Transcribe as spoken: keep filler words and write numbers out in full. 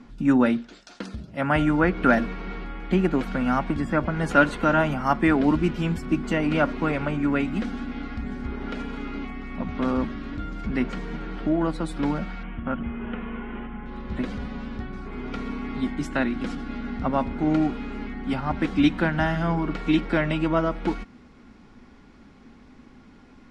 You I, M I you I twelve. ठीक है दोस्तों, यहाँ पे जैसे अपन ने सर्च करा, यहाँ पे और भी थीम्स दिख जाएगी आपको एम आई यू आई की। अब देख थोड़ा सा स्लो है पर देखिए ये इस तरीके से। अब आपको यहाँ पे क्लिक करना है और क्लिक करने के बाद आपको